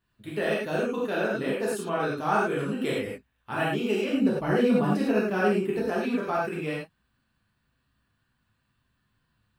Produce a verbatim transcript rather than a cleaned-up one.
கிட்ட கருப்பு colour latest model car வேணும்னு கேட்டேன். ஆனா நீங்க ஏன் இந்த பழைய மஞ்சள் கலர் காரை என்கிட்ட தள்ளி விட பாக்குறீங்க?